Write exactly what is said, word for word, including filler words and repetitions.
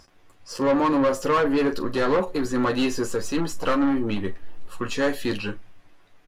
Соломоновы острова верят в диалог и взаимодействие со всеми странами в мире, включая Фиджи.